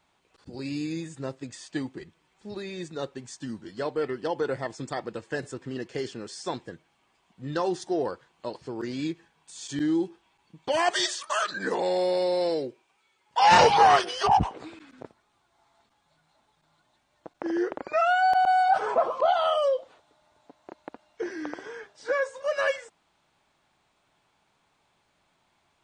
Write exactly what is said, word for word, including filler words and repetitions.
Please, nothing stupid. Please, nothing stupid. Y'all better, y'all better have some type of defensive communication or something. No score. Oh, three, two, Bobby Smurf. No. Oh my God. No. Just when I